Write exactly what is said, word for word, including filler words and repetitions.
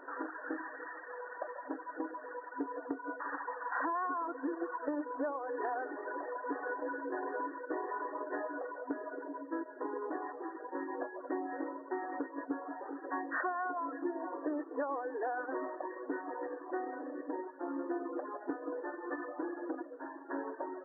How deep is your love? How deep is your love?